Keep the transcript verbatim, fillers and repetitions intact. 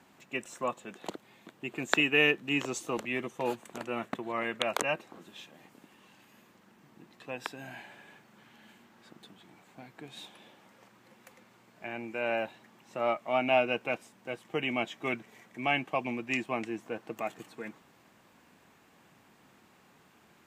to get slotted. You can see there, these are still beautiful. I don't have to worry about that. I'll just show you a bit closer. Sometimes you can focus. And uh, so I know that that's, that's pretty much good. The main problem with these ones is that the buckets went